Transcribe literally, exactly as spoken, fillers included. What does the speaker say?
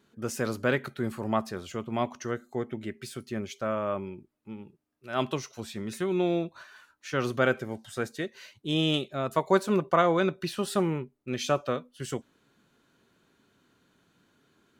да се разбере като информация, защото малко човек, който ги е писал тия неща, не знам точно какво си е мислил, но ще разберете в последствие. И а, това, което съм направил е, написал съм нещата, в смисъл,